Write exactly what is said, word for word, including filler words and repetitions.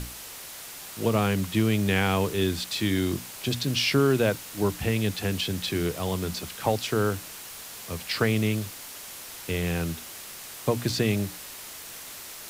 what I'm doing now is to just ensure that we're paying attention to elements of culture, of training, and focusing